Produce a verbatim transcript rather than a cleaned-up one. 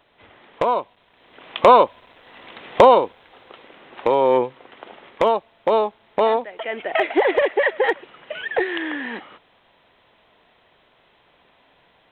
Oh! Oh! Oh! Oh! Oh! Oh! Oh!跟着跟着。